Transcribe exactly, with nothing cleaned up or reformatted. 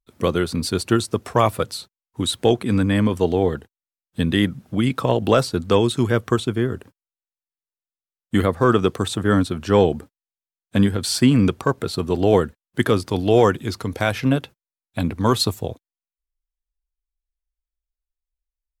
brothers and sisters, the prophets, who spoke in the name of the Lord. Indeed, we call blessed those who have persevered. You have heard of the perseverance of Job, and you have seen the purpose of the Lord, because the Lord is compassionate and merciful.